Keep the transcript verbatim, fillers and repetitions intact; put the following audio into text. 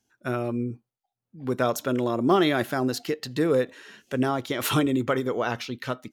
um, without spending a lot of money. I found this kit to do it, but now I can't find anybody that will actually cut the